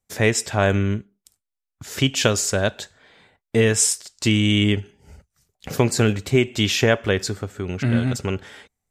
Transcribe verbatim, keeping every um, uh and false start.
FaceTime Feature Set ist die Funktionalität, die SharePlay zur Verfügung stellt, mhm. dass man